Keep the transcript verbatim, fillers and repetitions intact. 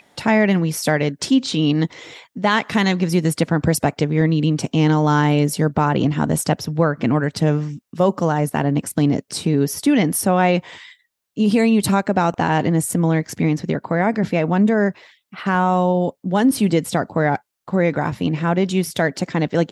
tired and we started teaching, that kind of gives you this different perspective. You're needing to analyze your body and how the steps work in order to vocalize that and explain it to students. So I, hearing you talk about that in a similar experience with your choreography, I wonder how, once you did start choreo- choreographing, how did you start to kind of like,